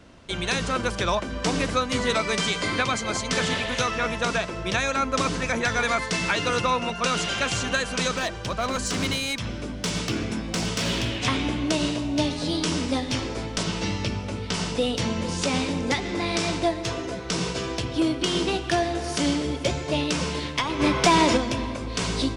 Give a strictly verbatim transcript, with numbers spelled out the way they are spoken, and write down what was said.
みなよ町ですけど、今月のにじゅうろくにち、板橋の新河岸陸上競技場でみなよランド祭りが開かれます。アイドルドームもこれをしっかり取材する予定。お楽しみに。雨の日の電車の窓、指でこすってあなたを